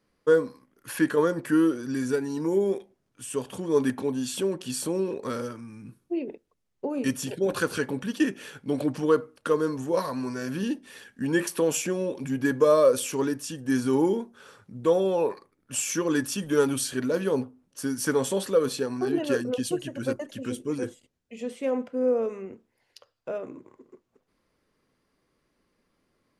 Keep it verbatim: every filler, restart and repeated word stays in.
même- fait quand même que les animaux se retrouvent dans des conditions qui sont euh, Oui, mais oui, mais éthiquement très très compliquées. Donc on pourrait quand même voir, à mon avis, une extension du débat sur l'éthique des zoos dans, sur l'éthique de l'industrie de la viande. C'est c'est dans ce sens-là aussi, à mon oui, avis, mais qu'il y a le, une le question truc, qui c'est que peut, s'être- peut-être qui que peut je, se je, poser. suis je suis un peu. euh, euh,